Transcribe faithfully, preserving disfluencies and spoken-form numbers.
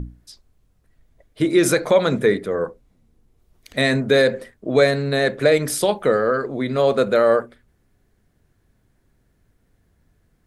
He is a commentator. And uh, when uh, playing soccer, we know that there are